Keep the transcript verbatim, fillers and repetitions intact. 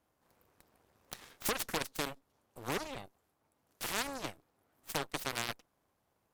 First question, will you, can you focus on art